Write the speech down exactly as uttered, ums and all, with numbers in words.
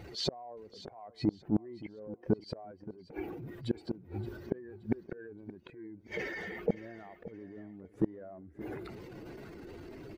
solid with epoxy, re-drill it to the size of it, just a bigger, bit bigger than the tube, and then I'll put it in with the um,